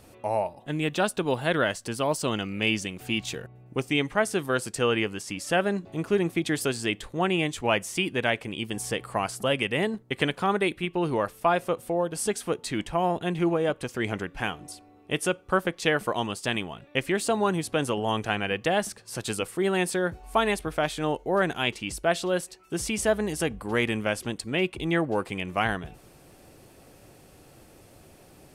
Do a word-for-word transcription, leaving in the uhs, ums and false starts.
all. And the adjustable headrest is also an amazing feature. With the impressive versatility of the C seven, including features such as a twenty inch wide seat that I can even sit cross-legged in, it can accommodate people who are five foot four to six foot two tall and who weigh up to three hundred pounds. It's a perfect chair for almost anyone. If you're someone who spends a long time at a desk, such as a freelancer, finance professional, or an I T specialist, the C seven is a great investment to make in your working environment.